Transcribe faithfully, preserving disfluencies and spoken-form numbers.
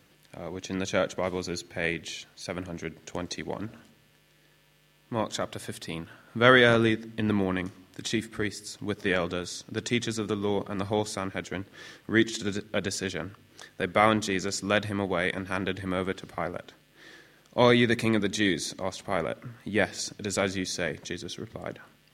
uh, which in the Church Bibles is page seven hundred twenty-one. Mark chapter fifteen. Very early in the morning, the chief priests with the elders, the teachers of the law, and the whole Sanhedrin reached a decision. They bound Jesus, led him away, and handed him over to Pilate. "Are you the king of the Jews?" asked Pilate. "Yes, it is as you say," Jesus replied.